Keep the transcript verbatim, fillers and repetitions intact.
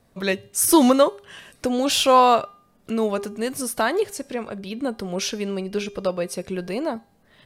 блядь, сумно, тому що, ну, от один з останніх, це прям обідно, тому що він мені дуже подобається як людина.